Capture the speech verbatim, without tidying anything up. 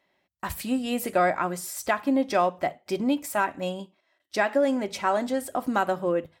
A few years ago, I was stuck in a job that didn't excite me, juggling the challenges of motherhood